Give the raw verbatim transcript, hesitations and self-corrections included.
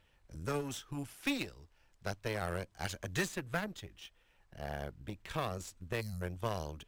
those who feel that they are at a disadvantage uh, because they are involved